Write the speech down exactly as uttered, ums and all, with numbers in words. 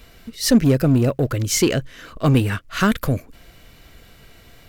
som virker mere organiseret og mere hardcore.